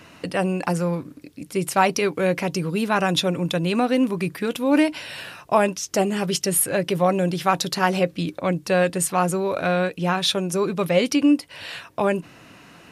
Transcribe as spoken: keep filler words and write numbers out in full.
Dann, also die zweite äh, Kategorie war dann schon Unternehmerin, wo gekürt wurde. Und dann habe ich das äh, gewonnen und ich war total happy. Und äh, das war so, äh, ja, schon so überwältigend. Und